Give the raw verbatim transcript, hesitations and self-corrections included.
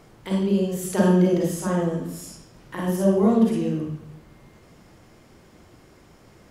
and being stunned into silence as a worldview.